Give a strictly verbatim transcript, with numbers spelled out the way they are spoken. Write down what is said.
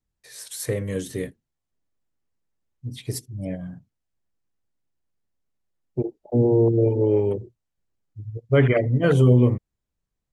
Sevmiyoruz diye. Hiç kesmiyor ya. Oo, bu da gelmez oğlum.